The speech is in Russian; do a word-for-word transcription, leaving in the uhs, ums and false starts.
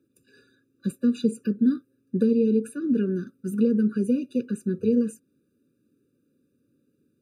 Оставшись одна, Дарья Александровна взглядом хозяйки осмотрела